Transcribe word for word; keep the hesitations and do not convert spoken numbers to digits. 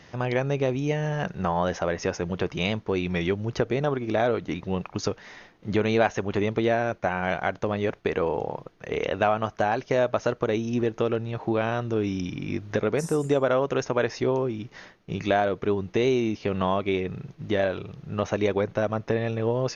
La más grande que había, no, desapareció hace mucho tiempo y me dio mucha pena porque claro, yo incluso yo no iba hace mucho tiempo ya, estaba harto mayor, pero eh, daba nostalgia pasar por ahí, ver todos los niños jugando y de repente de un día para otro desapareció y, y claro, pregunté y dije no, que ya no salía a cuenta de mantener el negocio.